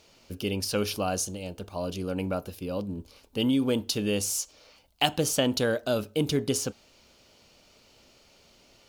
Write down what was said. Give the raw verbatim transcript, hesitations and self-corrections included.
getting socialized into anthropology, learning about the field. And then you went to this epicenter of interdisciplinary